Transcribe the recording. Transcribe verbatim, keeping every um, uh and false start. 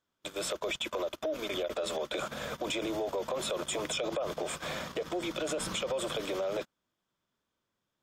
w wysokości ponad pół miliarda złotych. Udzieliło go konsorcjum trzech banków. Jak mówi prezes Przewozów Regionalnych